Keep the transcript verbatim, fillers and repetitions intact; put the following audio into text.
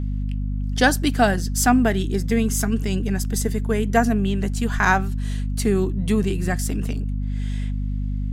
Just because somebody is doing something in a specific way doesn't mean that you have to do the exact same thing.